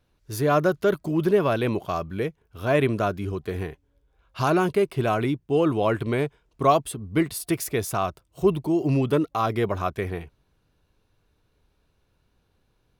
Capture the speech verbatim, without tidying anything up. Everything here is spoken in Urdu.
زیادہ تر کودنے والے مقابلے غیر امدادی ہوتے ہیں، حالانکہ کھلاڑی پول والٹ میں پراپس بِلٹ اسٹکس کے ساتھ خود کو عموداََ آگے بڑھاتے ہیں۔